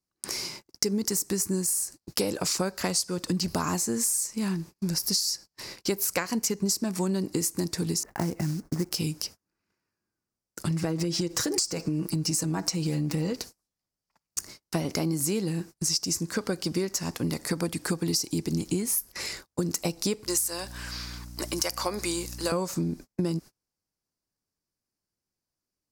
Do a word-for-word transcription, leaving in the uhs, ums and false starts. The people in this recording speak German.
damit das Business geil erfolgreich wird. Und die Basis, ja, wirst dich jetzt garantiert nicht mehr wundern, ist natürlich I am the cake. Und weil wir hier drin stecken in dieser materiellen Welt, weil deine Seele sich diesen Körper gewählt hat und der Körper die körperliche Ebene ist und Ergebnisse in der Kombi laufen,